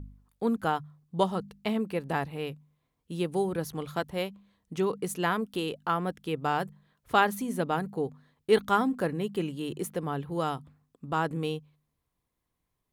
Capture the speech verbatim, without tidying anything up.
उनका बहुत अहम किरदार है। ये वो रस्मुल ख़त है जो इस्लाम के आमद के बाद फ़ारसी ज़बान को इरक़ाम करने के लिए इस्तेमाल हुआ। बाद में